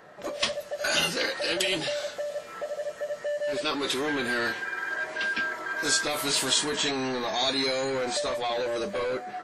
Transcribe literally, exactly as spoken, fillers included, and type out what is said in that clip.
There, I mean, there's not much room in here. This stuff is for switching the audio and stuff all over the boat.